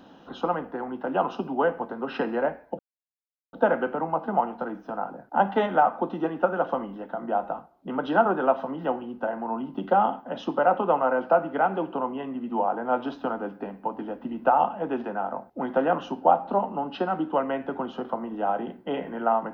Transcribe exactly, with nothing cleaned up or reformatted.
che solamente un italiano su due, potendo scegliere, opterebbe per un matrimonio tradizionale. Anche la quotidianità della famiglia è cambiata. L'immaginario della famiglia unita e monolitica è superato da una realtà di grande autonomia individuale nella gestione del tempo, delle attività e del denaro. Un italiano su quattro non cena abitualmente con i suoi familiari e, nella